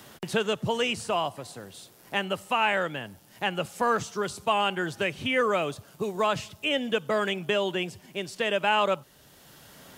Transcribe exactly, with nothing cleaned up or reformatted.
To the police officers and the firemen and the first responders, the heroes who rushed into burning buildings instead of out of